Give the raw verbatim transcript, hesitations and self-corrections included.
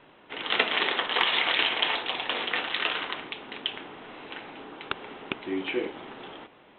Do you check?